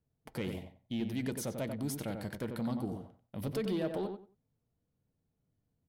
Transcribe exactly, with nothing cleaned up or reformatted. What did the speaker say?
и двигаться так быстро, как только могу. В итоге я пол...